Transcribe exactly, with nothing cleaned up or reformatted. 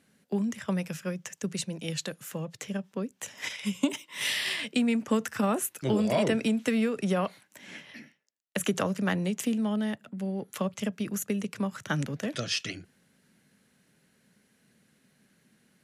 Und ich habe mega Freude, du bist mein erster Farbtherapeut in meinem Podcast. Oh, und wow. in dem Interview, ja, es gibt allgemein nicht viele Männer, die Farbtherapie-Ausbildung gemacht haben, oder? Das stimmt.